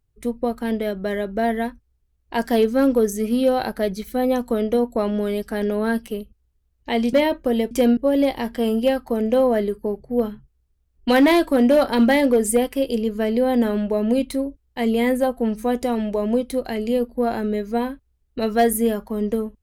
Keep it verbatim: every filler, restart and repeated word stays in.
tupwa kando ya barabara, akaivaa ngozi hiyo akajifanya kondoo kwa muonekano wake. Alitembea polepole akaingia kondoo walikokuwa. Mwanae kondoo ambaye ngozi yake ilivaliwa na mbwa mwitu alianza kumfuata mbwa mwitu aliyekuwa amevaa mavazi ya kondoo.